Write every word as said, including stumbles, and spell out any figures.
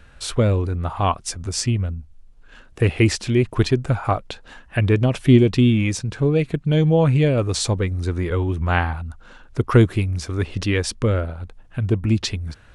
swelled in the hearts of the seamen. They hastily quitted the hut, and did not feel at ease until they could no more hear the sobbings of the old man, the croakings of the hideous bird, and the bleatings